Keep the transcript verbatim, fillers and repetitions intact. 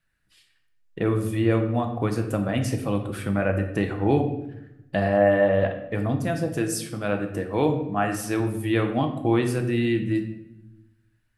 Eu vi alguma coisa também, você falou que o filme era de terror. É, eu não tenho certeza se o filme era de terror, mas eu vi alguma coisa de, de